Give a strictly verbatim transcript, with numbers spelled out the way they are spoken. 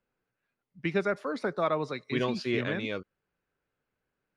Because at first I thought I was like, is we don't see human? any of